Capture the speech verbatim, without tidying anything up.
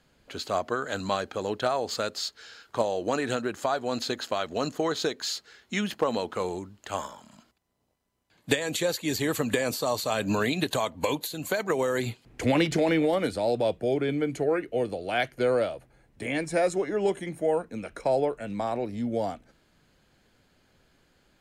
to stopper and MyPillow towel sets. Call one eight hundred, five one six, five one four six. Use promo code TOM. Dan Chesky is here from Dan's Southside Marine to talk boats in February. twenty twenty-one is all about boat inventory or the lack thereof. Dan's has what you're looking for in the color and model you want.